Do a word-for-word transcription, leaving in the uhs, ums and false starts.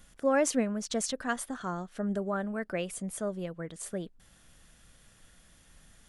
Flora's room was just across the hall from the one where Grace and Sylvia were to sleep.